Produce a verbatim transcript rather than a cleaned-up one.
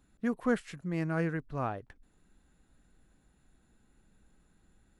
You questioned me and I replied.